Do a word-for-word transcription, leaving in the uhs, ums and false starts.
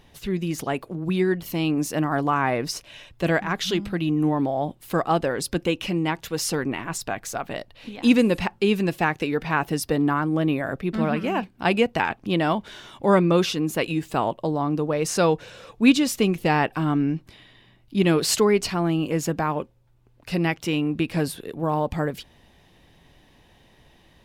through these like weird things in our lives that are actually mm-hmm. pretty normal for others, but they connect with certain aspects of it. Yes. Even the even the fact that your path has been nonlinear, people mm-hmm. are like, yeah, I get that, you know, or emotions that you felt along the way. So we just think that, um, you know, storytelling is about connecting because we're all a part of